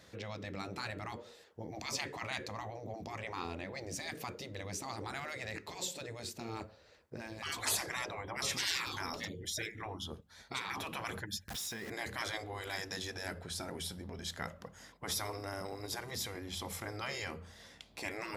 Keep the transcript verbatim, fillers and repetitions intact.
Il gioco dei plantari però un po' si è corretto, però comunque un po' rimane, quindi se è fattibile questa cosa, ma ne volevo chiedere il costo di questa... Eh, ma questa è gratuita, ma ci sono altri, questo è incluso, soprattutto per questi, nel caso in cui lei decide di acquistare questo tipo di scarpe. Questo è un, un servizio che gli sto offrendo io, che non